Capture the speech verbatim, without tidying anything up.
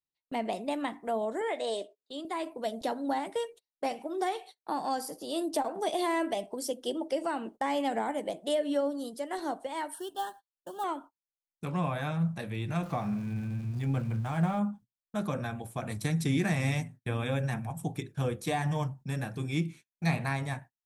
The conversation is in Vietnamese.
Mà bạn đang mặc đồ rất là đẹp, chỉ tay của bạn trống quá, cái bạn cũng thấy ờ ờ sao tự nhiên trống vậy ha, bạn cũng sẽ kiếm một cái vòng tay nào đó để bạn đeo vô nhìn cho nó hợp với outfit đó, đúng không? Đúng rồi á, tại vì nó còn như mình mình nói đó, nó còn là một phần để trang trí này, trời ơi, là món phụ kiện thời trang luôn, nên là tôi nghĩ ngày nay nha,